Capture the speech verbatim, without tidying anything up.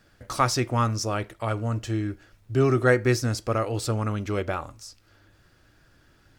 Classic ones like, I want to build a great business, but I also want to enjoy balance.